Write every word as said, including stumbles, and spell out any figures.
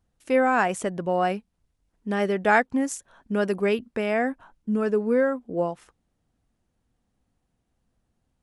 "Fear I," said the boy, "neither darkness, nor the great bear, nor the werewolf."